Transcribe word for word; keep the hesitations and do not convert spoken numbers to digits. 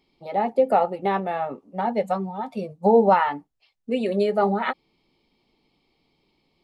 vậy đó. Chứ còn ở Việt Nam mà nói về văn hóa thì vô vàn, ví dụ như văn hóa